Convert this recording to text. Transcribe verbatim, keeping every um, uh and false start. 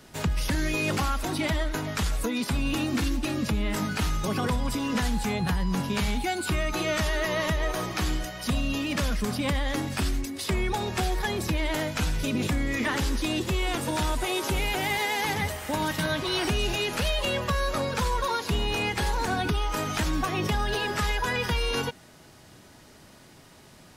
十一花从前，随行临并肩，多少柔情难绝难填圆缺点。记忆的书签，是梦不肯写，提笔是燃尽也作碑笺。我这一粒滴梦透落写的夜，山白脚印徘徊谁家。